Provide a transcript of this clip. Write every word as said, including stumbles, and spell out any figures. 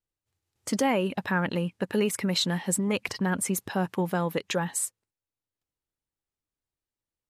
Today, apparently, the police commissioner has nicked Nancy's purple velvet dress.